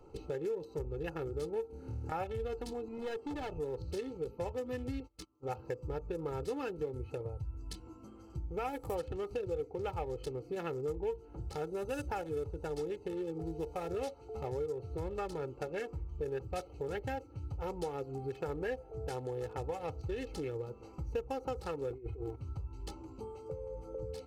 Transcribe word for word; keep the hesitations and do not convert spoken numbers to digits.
ولی استانداری حمیدان گفت تغییرات مدیریتی در راستای وفاق ملی و خدمت به مردم انجام می شود. و کارشناس اداره کل هواشناسی حمیدان گفت از نظر تغییرات دمایی که امروز و فردا هوای استان و منطقه به نسبت خنک است، اما از روز شنبه دمای هوا افزایش می‌یابد. سپاس از همراهی شما.